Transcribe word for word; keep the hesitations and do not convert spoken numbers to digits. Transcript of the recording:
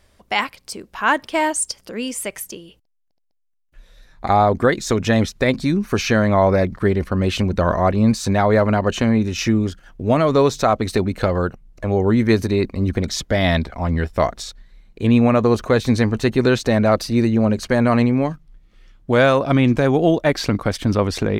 Back to Podcast three sixty. Uh, great. So, James, thank you for sharing all that great information with our audience. And now we have an opportunity to choose one of those topics that we covered, and we'll revisit it, and you can expand on your thoughts. Any one of those questions in particular stand out to you that you want to expand on anymore? Well, I mean, they were all excellent questions, obviously.